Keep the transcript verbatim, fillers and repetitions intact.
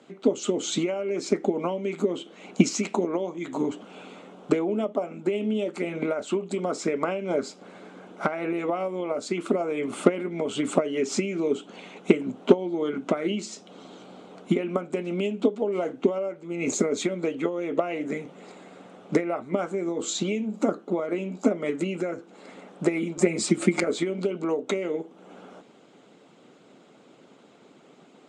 sociales, económicos y psicológicos de una pandemia que en las últimas semanas ha elevado la cifra de enfermos y fallecidos en todo el país, y el mantenimiento por la actual administración de Joe Biden de las más de doscientas cuarenta medidas de intensificación del bloqueo